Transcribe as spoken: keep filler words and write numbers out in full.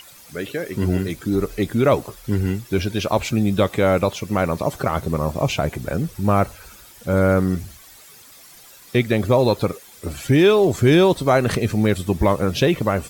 Weet je, ik, mm-hmm. ik, huur, ik huur ook. Mm-hmm. Dus het is absoluut niet dat ik uh, dat soort meiden aan het afkraken ben, aan het afzeiken ben. Maar um, ik denk wel dat er veel, veel te weinig geïnformeerd wordt op belang. En zeker bij